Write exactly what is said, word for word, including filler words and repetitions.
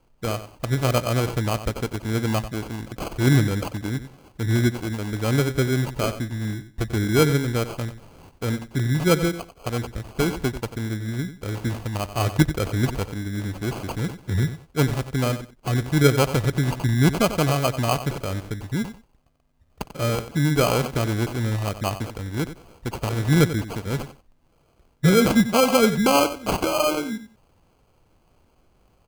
Ja, auf jeden Fall hat das andere Format, dass das nur gemacht ist, um extreme Menschen sind. Wenn hier jetzt irgendeine besondere Persönlichkeit, die populär sind in Deutschland, ähm, Elisabeth hat uns das Feldfeld davon bewiesen, dass es dieses Format A gibt, also nicht davon bewiesen ist, ne? Mhm. Und hat gemeint, eine Frieda Wasser hätte sich die Mutterkanal als Nachrichten verdient, äh, in der Ausgabe wird immer halt Nachrichten wird, jetzt fragen Sie natürlich zurecht. Das ist halt als Nachrichten!